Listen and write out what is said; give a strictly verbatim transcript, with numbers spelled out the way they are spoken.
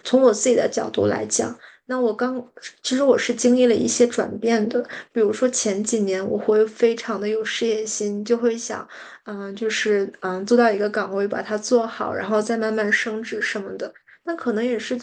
从我自己的角度来讲，那我刚其实我是经历了一些转变的。比如说前几年我会非常的有事业心，就会想嗯、呃，就是嗯、呃做到一个岗位把它做好，然后再慢慢升职什么的。那可能也是